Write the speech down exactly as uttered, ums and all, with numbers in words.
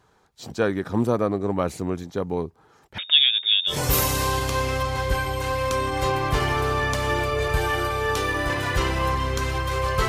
진짜 이게 감사하다는 그런 말씀을 진짜 뭐